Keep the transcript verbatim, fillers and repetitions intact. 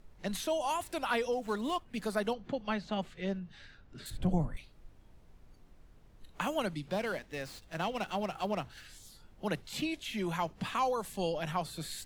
And so often I overlook because I don't put myself in the story. I want to be better at this, and I want to I want to I want to I want to teach you how powerful and how sustainable